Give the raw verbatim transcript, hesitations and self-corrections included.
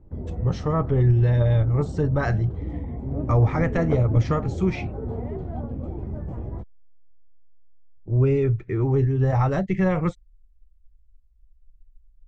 بشربها بالرز المقلي، او حاجه تانية بشربها بالسوشي. و- وعلى قد كده الرز